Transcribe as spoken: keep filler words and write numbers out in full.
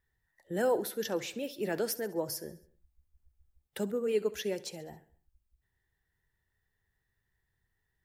Leo usłyszał śmiech i radosne głosy. To były jego przyjaciele.